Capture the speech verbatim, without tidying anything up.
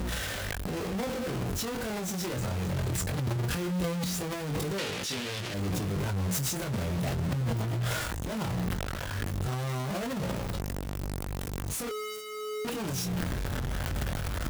もう特に中華の寿司屋さんあるじゃないですか。回転してないけど注文ができるあの寿司三昧みたいなものはああれでもそれだけだし